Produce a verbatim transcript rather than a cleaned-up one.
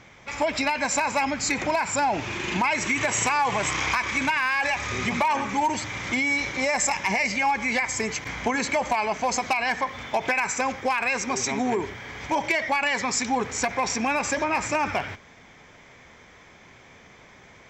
Foi tirado essas armas de circulação, mais vidas salvas aqui na área de Barros Duros e, e essa região adjacente. Por isso que eu falo, a Força-Tarefa, Operação Quaresma Seguro. Por que Quaresma Seguro? Se aproximando da Semana Santa.